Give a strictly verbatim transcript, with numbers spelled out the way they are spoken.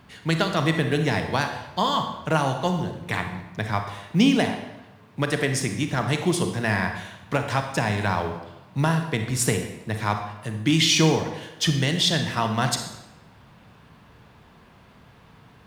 ไม่ต้องทำให้เป็นเรื่องใหญ่ว่าอ๋อเราก็เหมือนกันนะครับนี่แหละมันจะเป็นสิ่งที่ทำให้คู่สนทนาประทับใจเรามากเป็นพิเศษนะครับ and be sure to mention how much